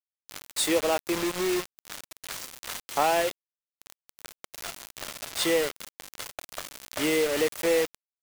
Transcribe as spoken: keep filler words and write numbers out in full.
sur la féminine. Aïe, check, yeah, elle est faible.